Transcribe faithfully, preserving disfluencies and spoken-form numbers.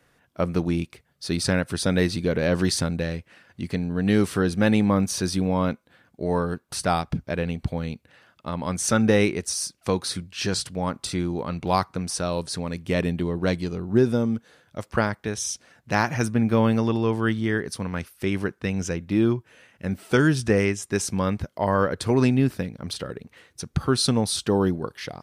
of the week. So you sign up for Sundays, you go to every Sunday. You can renew for as many months as you want or stop at any point. Um, on Sunday, it's folks who just want to unblock themselves, who want to get into a regular rhythm of practice. That has been going a little over a year. It's one of my favorite things I do. And Thursdays this month are a totally new thing I'm starting. It's a personal story workshop.